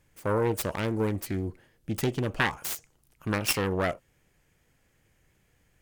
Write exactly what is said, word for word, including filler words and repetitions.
forward, so I'm going to be taking a pause. I'm not sure what